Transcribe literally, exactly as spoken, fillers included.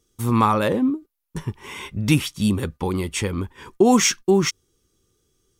V malém? Dychtíme po něčem. Už, už.